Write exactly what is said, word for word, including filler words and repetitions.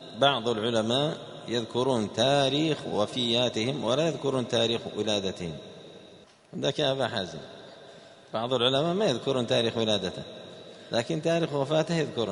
بعض العلماء يذكرون تاريخ وفياتهم ولا يذكرون تاريخ ولادتهم. عندك يا أبا حازم بعض العلماء ما يذكرون تاريخ ولادته لكن تاريخ وفاته يذكرون.